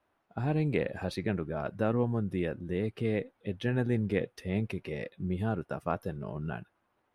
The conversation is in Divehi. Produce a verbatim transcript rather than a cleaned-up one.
އަހަރެންގެ ހަށިގަނޑުގައި ދަރުވަމުން ދިޔަ ލޭކޭ އެޑްރެނަލިންގެ ޓޭންކެކޭ މިހާރު ތަފާތެއް ނޯންނާނެ